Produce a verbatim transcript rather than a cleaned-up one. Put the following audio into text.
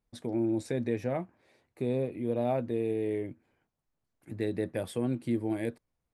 Parce qu'on sait déjà qu'il y aura des, des, des personnes qui vont être